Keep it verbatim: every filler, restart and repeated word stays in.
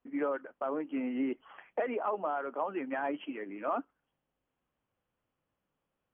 ပြီးတော့ပတ်ဝန်းကျင်ရေးအဲ့ဒီအောက်မှာတော့ခေါင်းစဉ်အများကြီးရှိတယ်လीနော်